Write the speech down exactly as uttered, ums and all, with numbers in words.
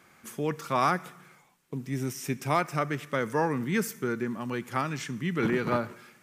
Vortrag. Und dieses Zitat habe ich bei Warren Wiersbe, dem amerikanischen Bibellehrer,